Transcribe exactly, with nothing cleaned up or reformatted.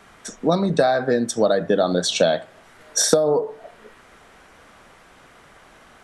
let me dive into what I did on this track. So